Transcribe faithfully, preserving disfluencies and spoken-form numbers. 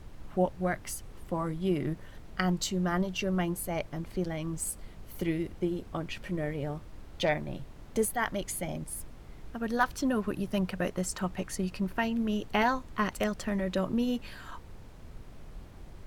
what works for you and to manage your mindset and feelings through the entrepreneurial journey. Does that make sense? I would love to know what you think about this topic, so you can find me Elle at elle turner dot me